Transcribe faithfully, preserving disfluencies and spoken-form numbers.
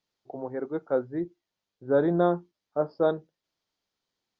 ku muherwekazi Zarina Hassan